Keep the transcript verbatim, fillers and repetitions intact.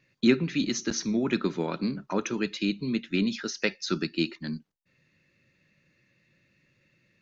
Irgendwie ist es Mode geworden, Autoritäten mit wenig Respekt zu begegnen.